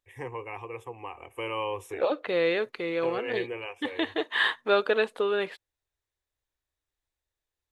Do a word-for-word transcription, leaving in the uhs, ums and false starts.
porque las otras son malas, pero sí, Ok, ok, bueno, terminé y- viendo la serie. veo que eres todo un